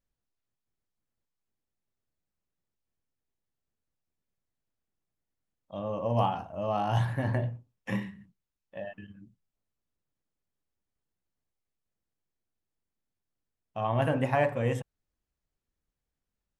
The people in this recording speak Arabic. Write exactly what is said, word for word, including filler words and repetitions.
اه اوعى اوعى. اه عامة دي حاجة كويسة.